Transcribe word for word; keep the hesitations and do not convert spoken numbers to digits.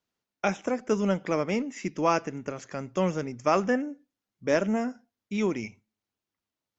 Es tracta d'un enclavament situat entre els cantons de Nidwalden, Berna i Uri.